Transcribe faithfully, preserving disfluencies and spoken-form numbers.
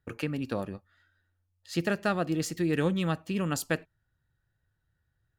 purché meritorio. Si trattava di restituire ogni mattino un aspetto